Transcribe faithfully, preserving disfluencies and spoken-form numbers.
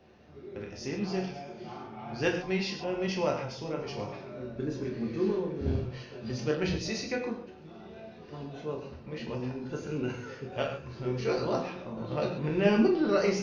الاسامي زادت زادت مش مش واضحه، الصوره مش واضحه بالنسبه لكم انتوما ولا بالنسبه لمشهد السيسي ككل؟ مش واضحه مش واضحه نفسر لنا مش واضحه من من الرئيس